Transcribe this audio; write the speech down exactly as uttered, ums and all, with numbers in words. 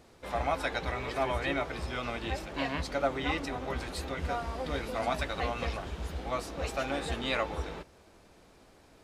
Информация, которая нужна во время определенного действия. Mm-hmm. То есть, когда вы едете, вы пользуетесь только той информацией, которая вам нужна. У вас остальное все не работает.